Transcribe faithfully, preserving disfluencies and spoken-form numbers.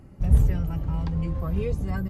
That's still like all the Newport. Here's the other